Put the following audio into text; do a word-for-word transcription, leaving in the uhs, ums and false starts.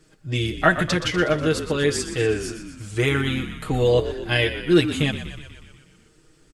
The architecture of this place is very cool. I really can't